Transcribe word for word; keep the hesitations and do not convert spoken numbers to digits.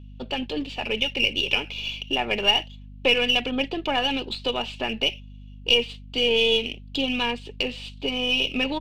tanto el desarrollo que le dieron, la verdad, pero en la primera temporada me gustó bastante. Este, ¿quién más? Este, me gusta